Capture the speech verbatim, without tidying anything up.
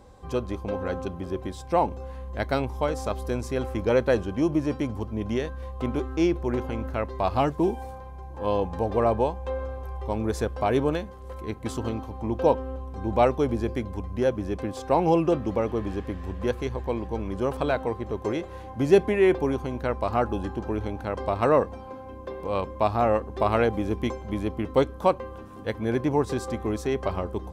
য'ত যিসমূহ ৰাজ্যত বিজেপি ষ্ট্ৰং একাংশই সাবষ্টেন্সিয়েল ফিগাৰ এটাই যদিও বিজেপিক ভোট নিদিয়ে কিন্তু এই পৰিসংখ্যাৰ পাহাৰটো বগৰাব কংগ্ৰেছে পাৰিবনে কিছু সংখ্যক লোকক দুবাৰকৈ বিজেপিক ভোট দিয়া বিজেপিৰ ষ্ট্ৰং হোল্ডত দুবাৰকৈ বিজেপিক ভোট দিয়া সেই সকল লোকক নিজৰ ফালে আকৰ্ষিত কৰি বিজেপিৰ এই পৰিসংখ্যাৰ পাহাৰটো যিটো পৰিসংখ্যাৰ পাহাৰৰ পাহাৰ পাহাৰে বিজেপিক বিজেপিৰ পক্ষত এক নেৰেটিভৰ সৃষ্টি কৰিছে এই পাহাৰটো